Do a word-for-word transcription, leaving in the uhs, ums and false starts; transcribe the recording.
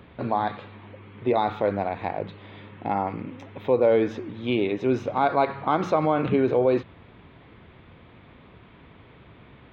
unlike the iPhone that I had um, for those years. It was I, like I'm someone who was always